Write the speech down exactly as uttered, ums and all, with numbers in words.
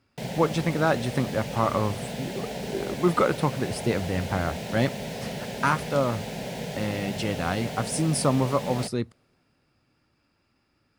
What do you think of that? Do you think they're part of... We've got to talk about the state of the Empire, right? After uh, Jedi, I've seen some of it, obviously.